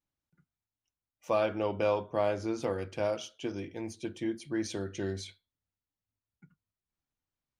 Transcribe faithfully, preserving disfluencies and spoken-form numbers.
Five Nobel Prizes are attached to the institute's researchers.